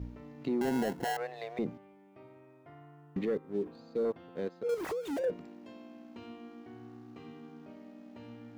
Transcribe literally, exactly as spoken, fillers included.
Given that the current limit object would serve as a